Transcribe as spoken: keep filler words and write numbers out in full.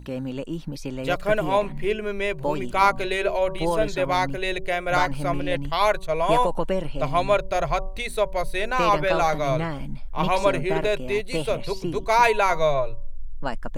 जखन हम फिल्म में भूमिकाक लेल ऑडिशन देबाक लेल कैमराक सामने ठाढ़ छलहुँ तऽ हमर तरहत्थी सँ पसेना आबय लागल आ हमर हृदय तेजी सँ धुकधुकाय लागल।